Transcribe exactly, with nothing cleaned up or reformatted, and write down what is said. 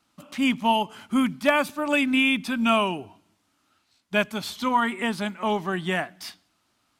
people who desperately need to know that the story isn't over yet.